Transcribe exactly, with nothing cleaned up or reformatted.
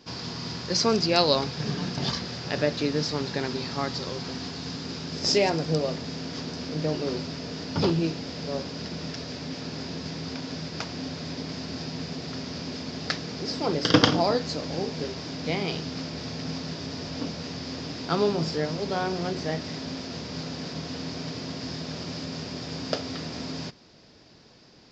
This one's yellow. I bet you this one's gonna be hard to open. Stay on the pillow. And don't move. Hee well, this one is hard to open. Dang. I'm almost there. Hold on one sec.